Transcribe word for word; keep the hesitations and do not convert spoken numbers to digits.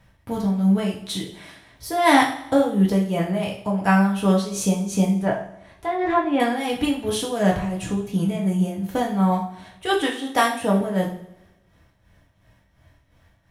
不同的位置。虽然鳄鱼的眼泪我们刚刚说是咸咸的，但是它的眼泪并不是为了排出体内的盐分哦，就只是单纯为了